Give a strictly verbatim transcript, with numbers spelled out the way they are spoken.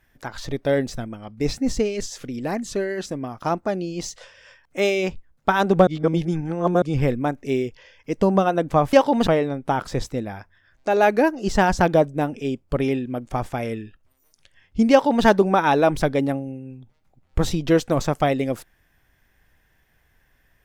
tax returns ng mga businesses, freelancers, ng mga companies, eh, paano ba gagamitin ng maging helmant? Eh, itong mga nagpa-file ako mas-file ng taxes nila, talagang isasagad ng April magpa-file. Hindi ako masyadong maalam sa ganyang procedures, no, sa filing of